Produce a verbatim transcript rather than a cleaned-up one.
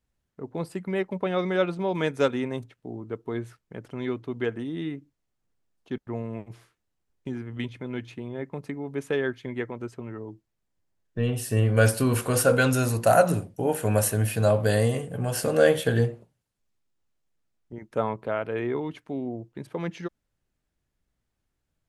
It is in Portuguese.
Eu consigo meio acompanhar os melhores momentos ali, né? Tipo, depois entro no YouTube ali, tiro uns quinze, vinte minutinhos e consigo ver certinho o que aconteceu no jogo. Sim, sim. Mas tu ficou sabendo dos resultados? Pô, foi uma semifinal bem emocionante ali. Então, cara, eu, tipo, principalmente